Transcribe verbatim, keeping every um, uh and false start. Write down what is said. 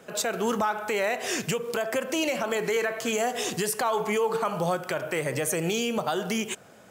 मच्छर दूर भागते हैं जो प्रकृति ने हमें दे रखी है, जिसका उपयोग हम बहुत करते हैं, जैसे नीम, हल्दी।